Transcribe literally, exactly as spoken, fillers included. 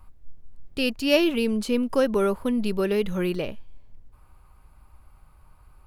তেতিয়াই ৰিমঝিমকৈ বৰষুণ দিবলৈ ধৰিলে।